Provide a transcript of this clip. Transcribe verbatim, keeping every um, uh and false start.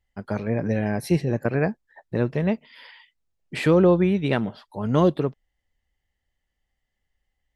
la carrera, de la, sí, de la carrera de la U T N, yo lo vi, digamos, con otro